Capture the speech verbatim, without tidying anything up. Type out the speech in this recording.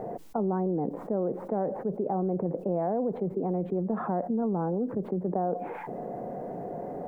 alignment. So it starts with the element of air, which is the energy of the heart and the lungs, which is about